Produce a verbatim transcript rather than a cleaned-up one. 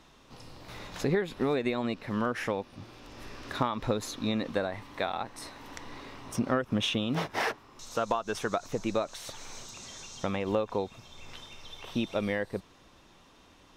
So here's really the only commercial compost unit that I've got. It's an Earth Machine. So I bought this for about fifty bucks from a local Keep America